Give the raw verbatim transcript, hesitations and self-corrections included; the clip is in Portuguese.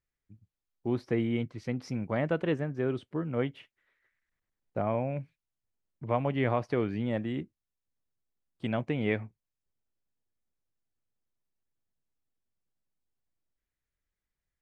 Custa aí entre cento e cinquenta a trezentos euros por noite. Então, vamos de hostelzinho ali, que não tem erro.